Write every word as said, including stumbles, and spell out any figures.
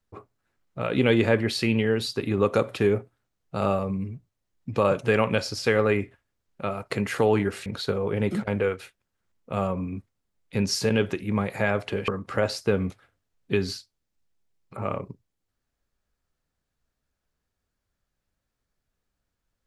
Uh, you know, you have your seniors that you look up to, um, but they don't necessarily uh, control your feelings. So any kind of um, incentive that you might have to impress them is um,